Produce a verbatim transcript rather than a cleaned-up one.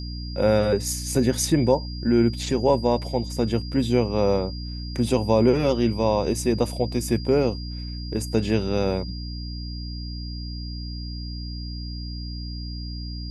Euh, c'est-à-dire Simba, le, le petit roi va apprendre, c'est-à-dire plusieurs, euh, plusieurs valeurs, il va essayer d'affronter ses peurs, et c'est-à-dire euh,